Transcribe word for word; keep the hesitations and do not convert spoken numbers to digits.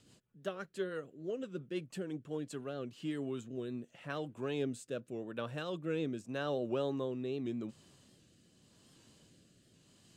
Doctor, one of the big turning points around here was when Hal Graham stepped forward. Now, Hal Graham is now a well-known name in the